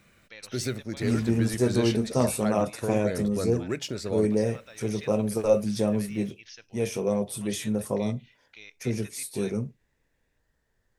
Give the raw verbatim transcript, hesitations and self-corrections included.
Birbirimize doyduktan sonra artık hayatımızı böyle çocuklarımıza adayacağımız bir yaş olan otuz beşimde falan çocuk istiyorum.